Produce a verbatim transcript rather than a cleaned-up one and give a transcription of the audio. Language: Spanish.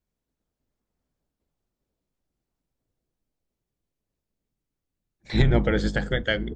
No, pero si estás cuenta.